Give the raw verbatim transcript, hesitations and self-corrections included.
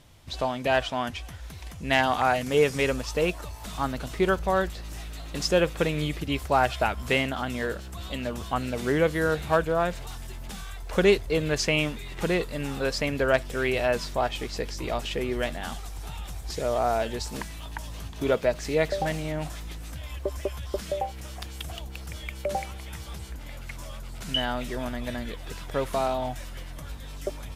installing Dash Launch. Now I may have made a mistake on the computer part. Instead of putting updflash.bin on your in the on the root of your hard drive, put it in the same put it in the same directory as Flash three sixty. I'll show you right now. So uh, just boot up X E X menu. Now you're gonna pick a profile.